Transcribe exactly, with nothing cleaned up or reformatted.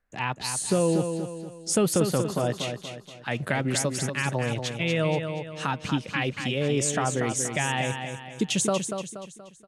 App so so so so clutch. I grab yourself some Avalanche Ale, Hot Peak I P A, Strawberry Sky. Get yourself